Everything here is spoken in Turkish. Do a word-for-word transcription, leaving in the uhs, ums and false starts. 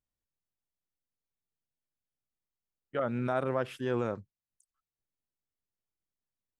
Gönder başlayalım.